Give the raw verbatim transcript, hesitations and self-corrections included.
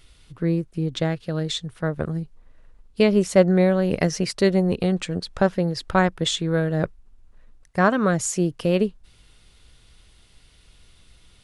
breathed the ejaculation fervently. Yet he said merely as he stood in the entrance, puffing his pipe as she rode up, "Got him, I see, Katie."